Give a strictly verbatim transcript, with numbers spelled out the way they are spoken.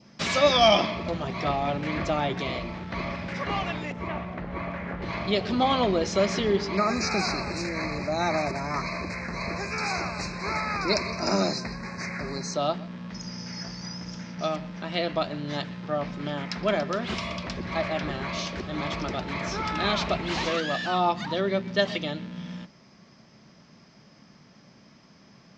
Oh my god, I'm gonna die again. Come on, Alyssa! Yeah, come on, Alyssa, seriously. No, I'm just gonna shoot. Blah, blah, blah. Yeah, uh, Alyssa. Oh, I hit a button that brought up the map. Whatever. I, I mash. I mash my buttons. Mash buttons very well. Oh, there we go. Death again.